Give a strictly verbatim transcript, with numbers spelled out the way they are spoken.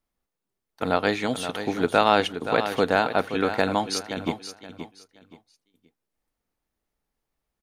Dans la région se trouve le barrage de Oued Foda appelé localement Stigue.